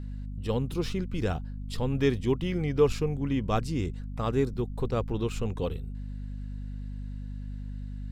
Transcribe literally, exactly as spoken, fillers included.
যন্ত্রশিল্পীরা ছন্দের জটিল নিদর্শনগুলি বাজিয়ে তাঁদের দক্ষতা প্রদর্শন করেন।